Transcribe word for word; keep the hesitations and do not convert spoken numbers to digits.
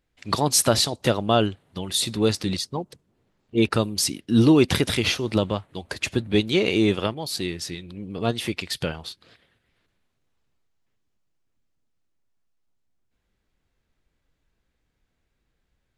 Une grande station thermale dans le sud-ouest de l'Islande. Et comme si l'eau est très très chaude là-bas, donc tu peux te baigner et vraiment c'est c'est une magnifique expérience.